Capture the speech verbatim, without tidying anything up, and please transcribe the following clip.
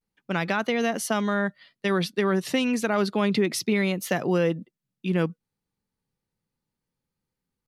When I got there that summer, there was there were things that I was going to experience that would, you know,